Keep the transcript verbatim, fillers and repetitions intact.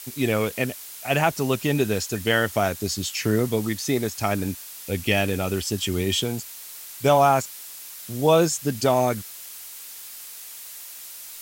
you know, and I'd have to look into this to verify if this is true, but we've seen this time and again in other situations. They'll ask, was the dog